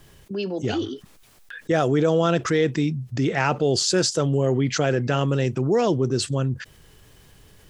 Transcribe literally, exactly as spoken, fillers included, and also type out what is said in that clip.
we will yeah. be. Yeah, we don't want to create the the Apple system where we try to dominate the world with this one